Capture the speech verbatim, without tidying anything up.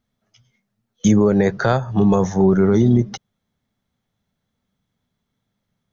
iboneka mu mavuriro y'imiti